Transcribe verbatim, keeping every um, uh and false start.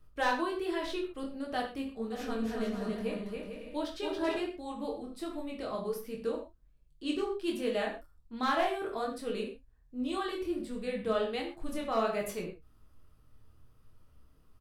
প্রাগৈতিহাসিক প্রত্নতাত্ত্বিক অনুসন্ধানের মধ্যে পশ্চিমঘাটের পূর্ব উচ্চভূমিতে অবস্থিত ইদুক্কি জেলার মারায়ুর অঞ্চলে নিওলিথিক যুগের ডলমেন খুঁজে পাওয়া গেছে।